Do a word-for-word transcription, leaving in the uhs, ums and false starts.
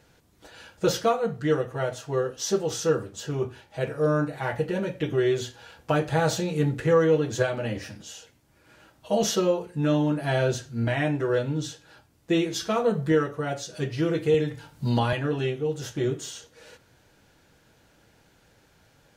The scholar bureaucrats were civil servants who had earned academic degrees by passing imperial examinations. Also known as mandarins, the scholar bureaucrats adjudicated minor legal disputes,